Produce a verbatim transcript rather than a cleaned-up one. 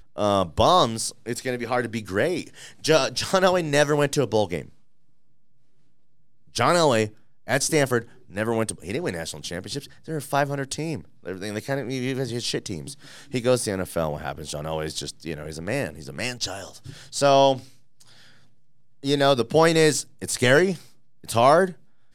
uh, bums, it's going to be hard to be great. Jo- John Elway never went to a bowl game. John Elway at Stanford never went to. He didn't win national championships. They're a five hundred team. Everything they kind of he has shit teams. He goes to the N F L. What happens? John Elway's just you know he's a man. He's a man child. So, you know the point is it's scary. It's hard.